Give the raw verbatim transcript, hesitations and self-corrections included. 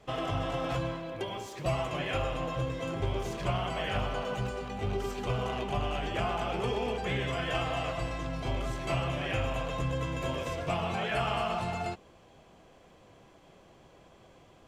Москва моя, Москва моя, Москва моя любимая, Москва моя, Москва моя.